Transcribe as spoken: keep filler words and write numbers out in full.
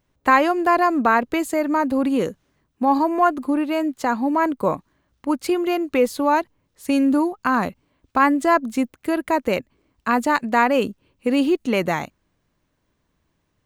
ᱛᱟᱭᱚᱢ ᱫᱟᱨᱟᱢ ᱵᱟᱨᱯᱮ ᱥᱮᱨᱢᱟ ᱫᱷᱩᱨᱤᱭᱟᱹ ᱢᱚᱦᱚᱢᱢᱚᱫᱽ ᱜᱷᱩᱨᱤ ᱨᱮᱱ ᱪᱟᱦᱚᱢᱟᱱ ᱠᱚ ᱯᱩᱪᱷᱤᱢ ᱨᱮᱱ ᱯᱮᱥᱳᱣᱟᱨ, ᱥᱤᱱᱫᱷᱩ ᱟᱨ ᱯᱟᱧᱡᱟᱵᱽ ᱡᱤᱛᱠᱟᱹᱨ ᱠᱟᱛᱮᱫ ᱟᱡᱟᱜ ᱫᱟᱲᱮᱭ ᱨᱤᱦᱤᱴ ᱞᱮᱫᱟᱭ ᱾